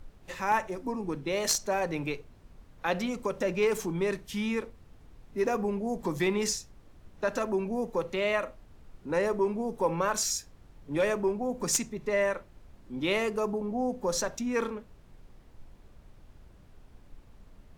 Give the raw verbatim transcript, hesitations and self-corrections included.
ha e ɓurgo destade nge. adi ko tagefu mercure, ɗiɗaɓu ngu ko Vénus, tataɓu ngu ko Terre, nayaɓu ngu ko Mars, njoyaɓu ngu ko Jupiter, njeegaɓu ngu ko Saturne,